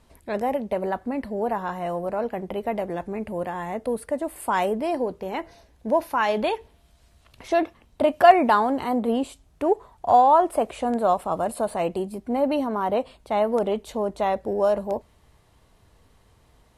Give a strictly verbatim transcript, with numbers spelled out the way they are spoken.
अगर डेवलपमेंट हो रहा है, ओवरऑल कंट्री का डेवलपमेंट हो रहा है, तो उसका जो फायदे होते हैं वो फायदे should trickle down and reach to all sections of our society. जितने भी हमारे, चाहे वो रिच हो चाहे पुअर हो,